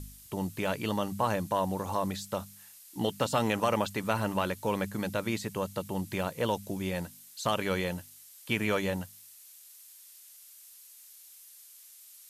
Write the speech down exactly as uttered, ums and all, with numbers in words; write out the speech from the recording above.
tuntia ilman pahempaa murhaamista, mutta sangen varmasti vähän vaille kolmekymmentäviisituhatta tuntia elokuvien, sarjojen, kirjojen,